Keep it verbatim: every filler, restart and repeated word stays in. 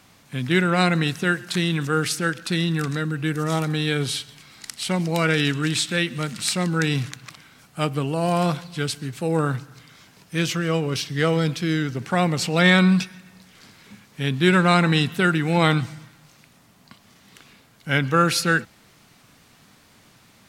In Deuteronomy thirteen and verse thirteen, you remember Deuteronomy is somewhat a restatement, summary of the law just before Israel was to go into the promised land. In Deuteronomy thirty-one and verse thirteen,